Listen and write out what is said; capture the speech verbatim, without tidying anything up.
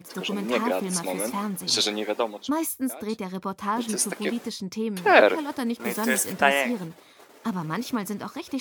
Dokumentarfilmer fürs Fernsehen. Meistens dreht er Reportagen zu politischen Themen, die Carlotta nicht besonders interessieren. Aber manchmal sind auch richtig